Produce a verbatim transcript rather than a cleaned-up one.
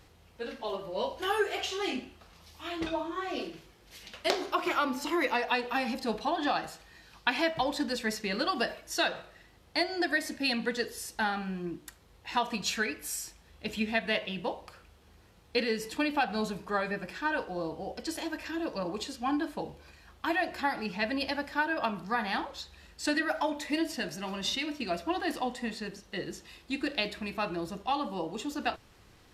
Bit of olive oil. No, actually, I lied. And, okay, I'm sorry, I, I, I have to apologise. I have altered this recipe a little bit. So, in the recipe in Bridget's um, Healthy Treats, if you have that ebook, it is twenty-five mils of Grove avocado oil, or just avocado oil, which is wonderful. I don't currently have any avocado, I'm run out. So there are alternatives that I want to share with you guys. One of those alternatives is you could add twenty-five mils of olive oil, which was about